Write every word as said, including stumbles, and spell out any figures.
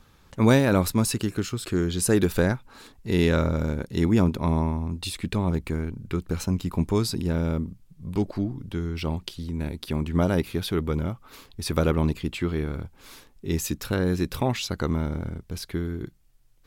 Ouais, alors moi, c'est quelque chose que j'essaye de faire. Et, euh, et oui, en, en discutant avec euh, d'autres personnes qui composent, il y a beaucoup de gens qui, qui ont du mal à écrire sur le bonheur. Et c'est valable en écriture. Et, euh, et c'est très étrange, ça, comme, euh, parce que